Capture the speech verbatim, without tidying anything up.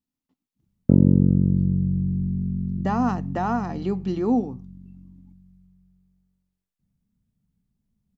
Да, да, люблю.